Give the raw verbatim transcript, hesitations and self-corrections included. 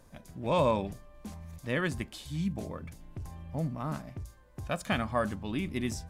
Whoa. There is the keyboard. Oh my. That's kind of hard to believe. It is